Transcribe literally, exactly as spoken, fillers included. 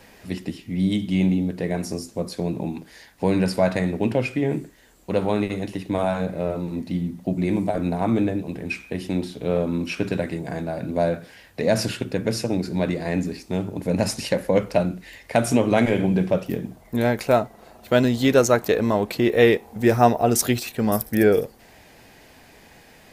Wichtig, wie gehen die mit der ganzen Situation um? Wollen die das weiterhin runterspielen oder wollen die endlich mal ähm, die Probleme beim Namen benennen und entsprechend ähm, Schritte dagegen einleiten? Weil der erste Schritt der Besserung ist immer die Einsicht, ne? Und wenn das nicht erfolgt, dann kannst du noch lange rumdebattieren. Ja, klar. Ich meine, jeder sagt ja immer, okay, ey, wir haben alles richtig gemacht, wir